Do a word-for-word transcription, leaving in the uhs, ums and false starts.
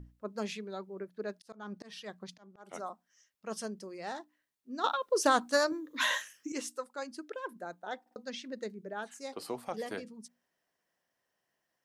podnosimy do góry, które co nam też jakoś tam bardzo tak. procentuje. No a poza tym jest to w końcu prawda, tak? Podnosimy te wibracje. To są fakty. Lepiej funkcjonuje.